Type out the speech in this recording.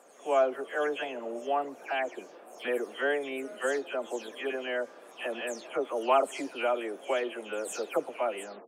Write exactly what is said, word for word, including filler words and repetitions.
was everything in one package. Made it very neat, very simple, just get in there and, and took a lot of pieces out of the equation to, to simplify the end.